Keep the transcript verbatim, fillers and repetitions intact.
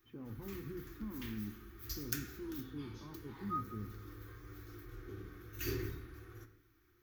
shall hold his tongue till he proves his opportunity.